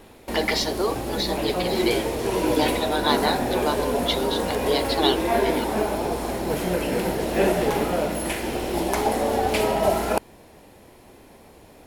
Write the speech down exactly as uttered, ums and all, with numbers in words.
El caçador no sabia què fer i altra vegada trobava monjos enviats a l'Alcubierre.